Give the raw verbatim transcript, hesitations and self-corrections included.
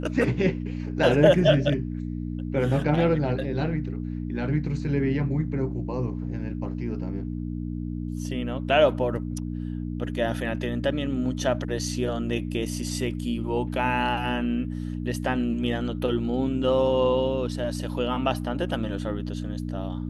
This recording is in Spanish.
Sí, la verdad es que sí, sí. Pero no cambiaron la- el árbitro. El árbitro se le veía muy preocupado en el partido también. Sí, ¿no? Claro, por, porque al final tienen también mucha presión de que si se equivocan le están mirando todo el mundo. O sea, se juegan bastante también los árbitros en esta,